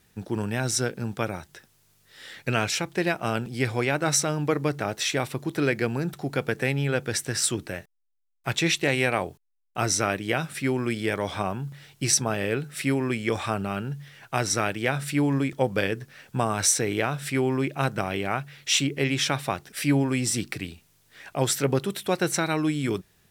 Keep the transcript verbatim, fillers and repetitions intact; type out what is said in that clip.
încununează împărat. În al șaptelea an, Jehoiada s-a îmbărbătat și a făcut legământ cu căpeteniile peste sute. Aceștia erau Azaria, fiul lui Ieroham, Ismael, fiul lui Iohanan, Azaria, fiul lui Obed, Maaseia, fiul lui Adaia și Elișafat, fiul lui Zicri. Au străbătut toată țara lui Iud.